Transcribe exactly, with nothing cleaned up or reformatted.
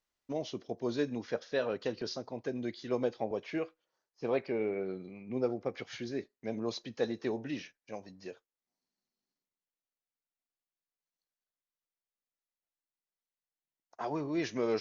on se proposait de nous faire faire quelques cinquantaines de kilomètres en voiture. C'est vrai que nous n'avons pas pu refuser. Même l'hospitalité oblige, j'ai envie de dire. Ah oui, oui, je me,